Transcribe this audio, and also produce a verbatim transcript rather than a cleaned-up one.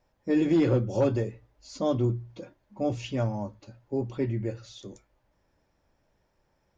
Elvire brodait, sans doute, confiante, auprès du berceau.